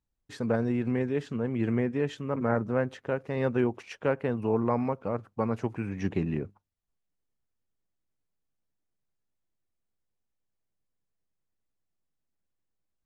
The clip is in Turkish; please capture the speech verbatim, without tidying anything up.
İşte ben de yirmi yedi yaşındayım. yirmi yedi yaşında merdiven çıkarken ya da yokuş çıkarken zorlanmak artık bana çok üzücü geliyor.